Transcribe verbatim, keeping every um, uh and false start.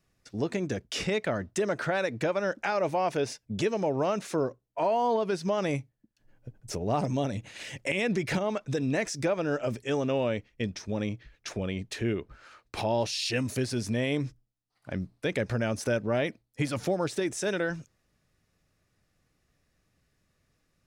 looking to kick our Democratic governor out of office, give him a run for all of his money. It's a lot of money, and become the next governor of Illinois in twenty twenty-two. Paul Schimpf is his name. I think I pronounced that right. He's a former state senator.